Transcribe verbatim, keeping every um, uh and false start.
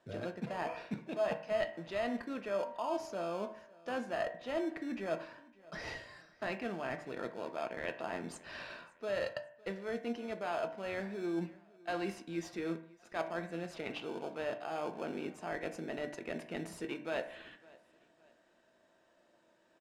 Look at that. But Ken, Jen Kudrow also does that. Jen Kudrow, I can wax lyrical about her at times, but if we're thinking about a player who at least used to, Scott Parkinson has changed a little bit uh, when we saw her get some minutes against Kansas City, but